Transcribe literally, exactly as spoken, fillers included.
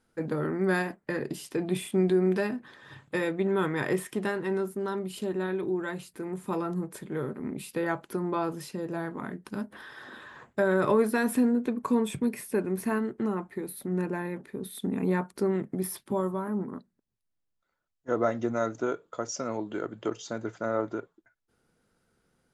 ediyorum ve e, işte düşündüğümde e, bilmiyorum ya, eskiden en azından bir şeylerle uğraştığımı falan hatırlıyorum. İşte yaptığım bazı şeyler vardı. E, o yüzden seninle de bir konuşmak istedim. Sen ne yapıyorsun? Neler yapıyorsun? Yani yaptığın bir spor var mı? Ya ben genelde kaç sene oldu ya? Bir dört senedir falan herhalde